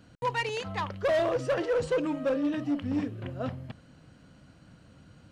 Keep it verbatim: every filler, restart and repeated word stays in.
Tuo marito! Cosa? Io sono un barile di birra?